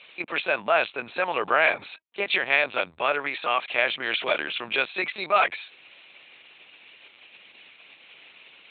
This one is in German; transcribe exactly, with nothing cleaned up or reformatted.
fifty percent less than similar brands. Get your hands on buttery soft cashmere sweaters from just sixty bucks.